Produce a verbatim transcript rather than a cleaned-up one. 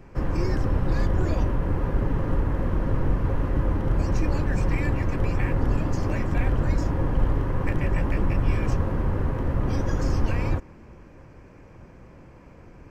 is liberal. Don't you understand you can be at little slave factories and, and, and, and use uber slave